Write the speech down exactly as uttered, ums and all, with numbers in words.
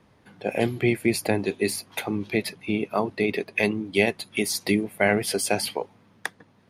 The M P three standard is completely outdated and yet is still very successful.